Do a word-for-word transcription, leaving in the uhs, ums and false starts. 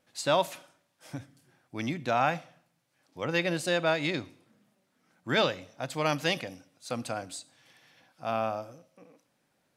Self, when you die, what are they going to say about you? Really, that's what I'm thinking sometimes. Uh,